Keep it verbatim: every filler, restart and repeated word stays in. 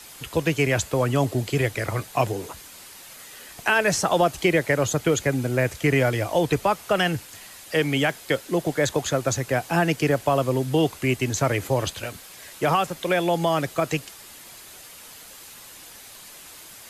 kotikirjastoon jonkun kirjakerhon avulla. Äänessä ovat kirjakerhossa työskennelleet kirjailija Outi Pakkanen, Emmi Jäkkö Lukukeskukselta sekä äänikirjapalvelu BookBeatin Sari Forström. Ja haastattelujen lomaan Kati